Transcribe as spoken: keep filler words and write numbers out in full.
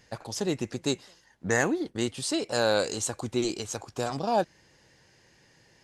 La console a été pétée. Ben oui, mais tu sais, euh, et ça coûtait, et ça coûtait un bras.